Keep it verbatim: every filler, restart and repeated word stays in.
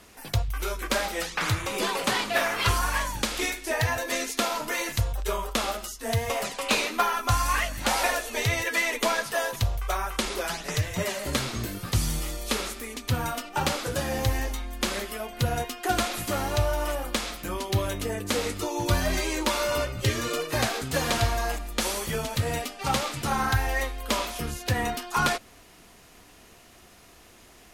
Looking back at me, their eyes keep telling me stories I don't understand. In my mind, there's many, many questions about who I am. Just be proud of the land where your blood comes from. No one can take away what you have done. Hold your head up high, 'cause you stand. I